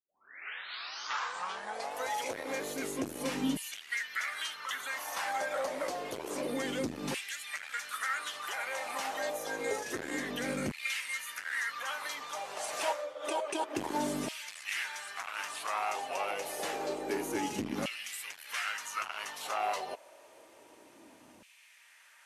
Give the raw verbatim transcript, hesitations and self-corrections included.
They say you